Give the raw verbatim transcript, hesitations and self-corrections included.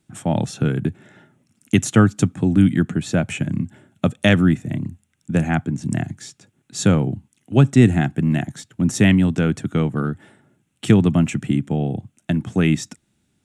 falsehood, it starts to pollute your perception of everything that happens next. So, what did happen next when Samuel Doe took over, killed a bunch of people, and placed